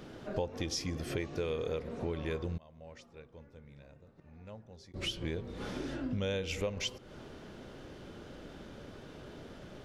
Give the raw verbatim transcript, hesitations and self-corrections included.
Pode ter sido feita a recolha de uma amostra contaminada, não consigo perceber, mas vamos